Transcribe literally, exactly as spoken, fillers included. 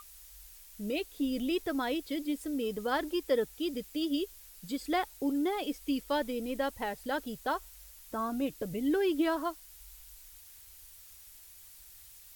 में खीरली तिमाही च जिस मेदवार गी तरक्की दित्ती ही, जिसलै उ'न्नै इस्तीफा देने दा फैसला कीता तां में टबिल्ल होई गेआ हा।